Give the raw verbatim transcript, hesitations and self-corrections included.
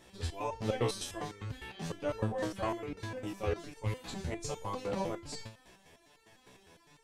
as well. Legos is from, from Denver, where I'm from, and he thought it would be funny to paint stuff on the helmets.